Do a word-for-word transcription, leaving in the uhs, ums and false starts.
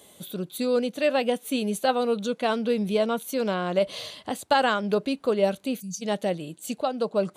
Istruzioni, tre ragazzini stavano giocando in via Nazionale, sparando piccoli artifici natalizi, quando qualcuno